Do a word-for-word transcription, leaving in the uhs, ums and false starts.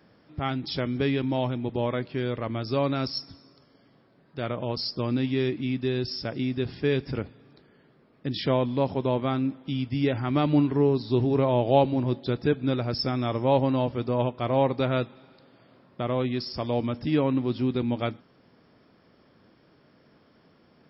پنجشنبه ماه مبارک رمضان است، در آستانه عید سعید فطر. انشاءالله خداوند عیدی هممون رو ظهور آقامون حجت ابن الحسن ارواحنا فداها قرار دهد، برای سلامتی آن وجود مقدس